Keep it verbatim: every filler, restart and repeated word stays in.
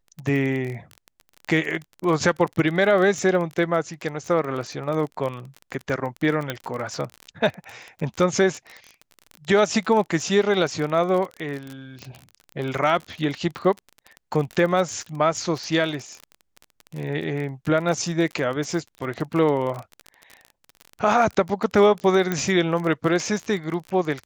de que, o sea, por primera vez era un tema así que no estaba relacionado con que te rompieron el corazón. Entonces, yo así como que sí he relacionado el, el rap y el hip hop con temas más sociales. Eh, en plan así de que a veces, por ejemplo, ah, tampoco te voy a poder decir el nombre, pero es este grupo del